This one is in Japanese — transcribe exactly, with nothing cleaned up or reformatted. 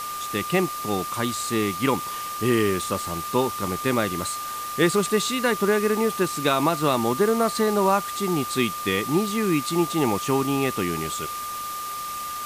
そして憲法改正議論、えー、須田さんと深めてまいります。えー、そしてしちじ台取り上げるニュースですが、まずはモデルナ製のワクチンについてにじゅういちにちにも承認へというニュース。